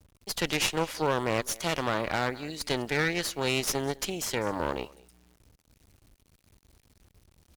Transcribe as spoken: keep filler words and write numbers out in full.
These traditional floor mats, tatami, are used in various ways in the tea ceremony.